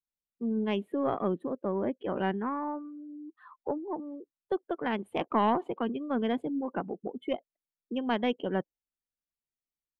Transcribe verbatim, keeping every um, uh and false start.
Ừm, ngày xưa ở chỗ tớ ấy, kiểu là, nó cũng không tức tức là sẽ có sẽ có những người người ta sẽ mua cả một bộ truyện, nhưng mà đây, kiểu là